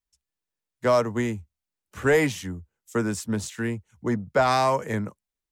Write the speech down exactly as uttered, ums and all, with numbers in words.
God, we praise you for this mystery. We bow in